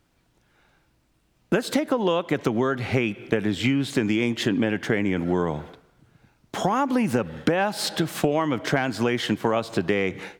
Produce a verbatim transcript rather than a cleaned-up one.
Let's take a look at the word hate that is used in the ancient Mediterranean world. Probably the best form of translation for us today